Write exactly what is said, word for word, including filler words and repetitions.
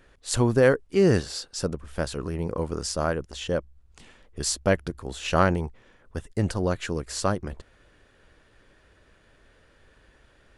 "So there is," said the professor, leaning over the side of the ship, his spectacles shining with intellectual excitement.